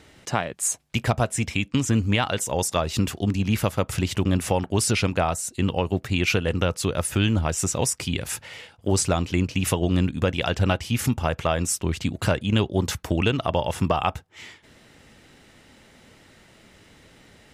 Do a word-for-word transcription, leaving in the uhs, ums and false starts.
Teils. Die Kapazitäten sind mehr als ausreichend, um die Lieferverpflichtungen von russischem Gas in europäische Länder zu erfüllen, heißt es aus Kiew. Russland lehnt Lieferungen über die alternativen Pipelines durch die Ukraine und Polen aber offenbar ab.